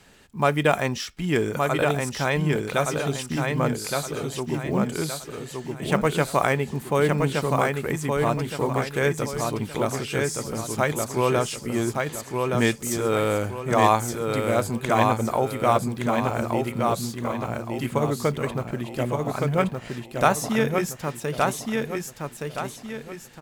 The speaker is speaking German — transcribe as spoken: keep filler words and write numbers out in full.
Mal wieder ein Spiel, mal wieder ein kein Spiel, klassisches Spiel, wie man klassisches so gewohnt ist. Ich habe euch ja vor einigen Folgen euch ja schon mal Crazy Party vorgestellt. Das ist so ein klassisches Side-Scroller-Spiel mit äh, ja, diversen kleineren Aufgaben, die man erledigen muss. Die Folge könnt ihr euch natürlich gerne anhören. Das hier ist tatsächlich, das hier ist tatsächlich